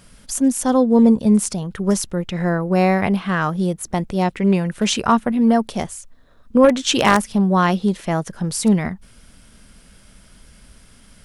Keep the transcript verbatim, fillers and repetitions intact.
Some subtle woman instinct whispered to her where and how he had spent the afternoon, for she offered him no kiss, nor did she ask him why he'd failed to come sooner.